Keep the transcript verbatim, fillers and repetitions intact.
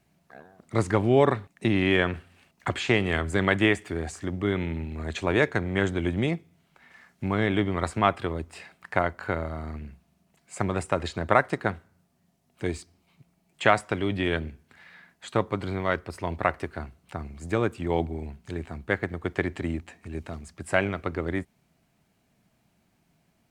разговор и общение, взаимодействие с любым человеком, между людьми мы любим рассматривать как э, самодостаточная практика. То есть часто люди, что подразумевают под словом практика? Там, сделать йогу, или там, поехать на какой-то ретрит, или там, специально поговорить